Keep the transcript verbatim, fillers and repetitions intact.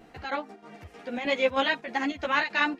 करो। तो मैंने ये बोला प्रधान जी तुम्हारा काम